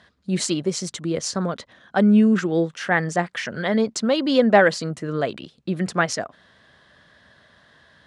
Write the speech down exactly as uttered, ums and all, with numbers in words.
You see, this is to be a somewhat unusual transaction, and it may be embarrassing to the lady, even to myself.